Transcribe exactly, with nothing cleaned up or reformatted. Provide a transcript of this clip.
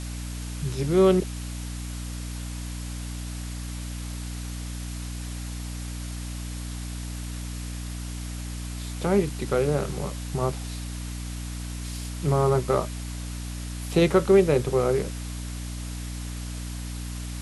自分を、スタイルっていうかあれだよ、まあ、まあ、まあなんか、性格みたいなところあるよね。